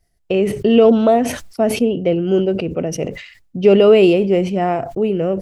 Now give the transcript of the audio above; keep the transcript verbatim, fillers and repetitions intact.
Es lo más fácil del mundo que hay por hacer. Yo lo veía y yo decía, uy, no,